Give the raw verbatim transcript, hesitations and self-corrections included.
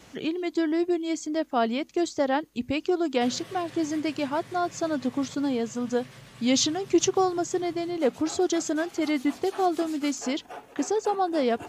İl Müdürlüğü bünyesinde faaliyet gösteren İpek Yolu Gençlik Merkezi'ndeki hat nağıt sanatı kursuna yazıldı. Yaşının küçük olması nedeniyle kurs hocasının tereddütte kaldığı müdessir, kısa zamanda yaptığı